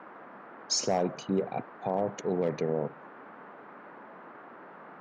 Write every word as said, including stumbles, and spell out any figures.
Slightly apart over the road.